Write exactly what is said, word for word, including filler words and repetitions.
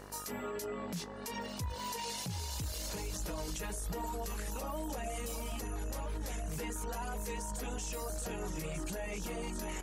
Please don't just walk away. This life is too short to be playing.